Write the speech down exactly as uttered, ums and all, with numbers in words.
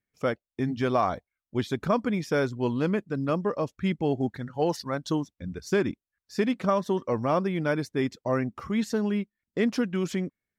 effect in July, which the company says will limit the number of people who can host rentals in the city. City councils around the United States are increasingly introducing